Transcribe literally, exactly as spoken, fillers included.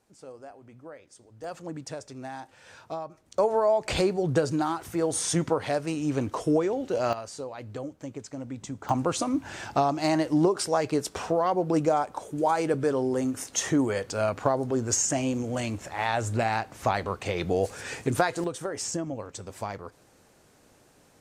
So that would be great. So we'll definitely be testing that. Um, overall, cable does not feel super heavy, even coiled, uh, so I don't think it's going to be too cumbersome. Um, and it looks like it's probably got quite a bit of length to it, uh, probably the same length as that fiber cable. In fact, it looks very similar to the fiber